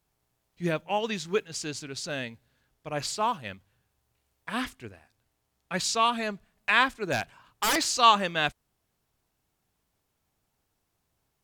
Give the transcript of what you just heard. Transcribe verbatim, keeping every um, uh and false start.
You have all these witnesses that are saying, but I saw him after that. I saw him after that. I saw him after